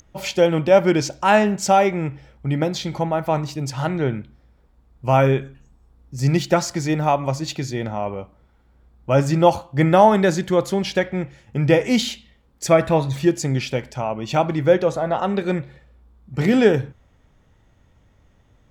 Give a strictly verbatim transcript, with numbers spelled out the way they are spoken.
aufstellen und der würde es allen zeigen und die Menschen kommen einfach nicht ins Handeln, weil sie nicht das gesehen haben, was ich gesehen habe. Weil sie noch genau in der Situation stecken, in der ich zwanzig vierzehn gesteckt habe. Ich habe die Welt aus einer anderen Brille